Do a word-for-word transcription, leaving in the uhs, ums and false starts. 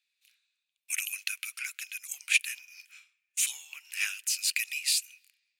oder unter beglückenden Umständen frohen Herzens genießen.